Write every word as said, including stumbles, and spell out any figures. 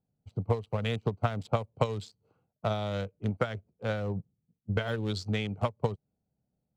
Washington Post, Financial Times, HuffPost. Uh, in fact, uh, Barry was named HuffPost